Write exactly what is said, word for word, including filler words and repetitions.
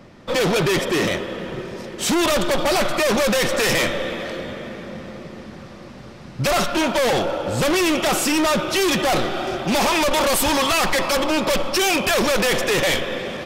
हुए देखते हैं, सूरज को पलटते हुए देखते हैं, दरख्तों को जमीन का सीना चीरकर मोहम्मद रसूलुल्लाह के कदमों को चूमते हुए देखते हैं।